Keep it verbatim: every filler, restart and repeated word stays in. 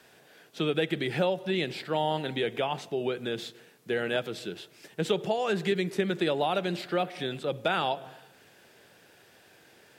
so that they could be healthy and strong and be a gospel witness there in Ephesus. And so Paul is giving Timothy a lot of instructions about